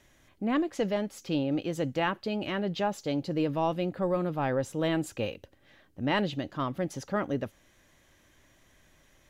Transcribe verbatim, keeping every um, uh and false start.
NAMIC's events team is adapting and adjusting to the evolving coronavirus landscape. The management conference is currently the